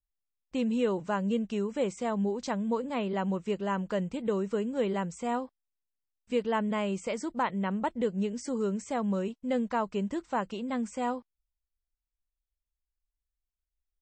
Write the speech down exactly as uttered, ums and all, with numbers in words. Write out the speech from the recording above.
Tìm hiểu và nghiên cứu về ét e o mũ trắng mỗi ngày là một việc làm cần thiết đối với người làm ét e o. Việc làm này sẽ giúp bạn nắm bắt được những xu hướng ét e o mới, nâng cao kiến thức và kỹ năng ét e o.